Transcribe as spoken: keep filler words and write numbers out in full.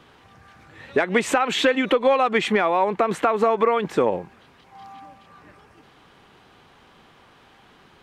Jakbyś sam strzelił, to gola byś miał, a on tam stał za obrońcą.